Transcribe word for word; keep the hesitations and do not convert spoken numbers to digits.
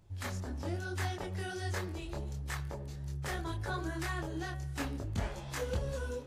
Just a little baby girl isn't me. Am I coming out of left field? Ooh.